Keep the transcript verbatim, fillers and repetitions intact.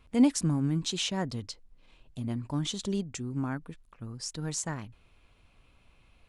The next moment she shuddered and unconsciously drew Margaret close to her side.